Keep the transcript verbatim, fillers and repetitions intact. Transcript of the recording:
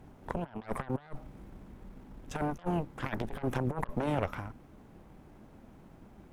คุณหมายหมายความว่าฉันต้องหากิจกรรมทำร่วมกับแม่เหรอคะ